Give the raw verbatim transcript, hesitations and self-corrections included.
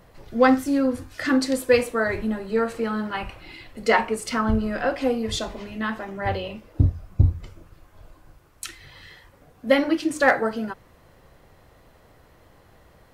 once you've come to a space where, you know, you're feeling like the deck is telling you, okay, you've shuffled me enough, I'm ready, then we can start working on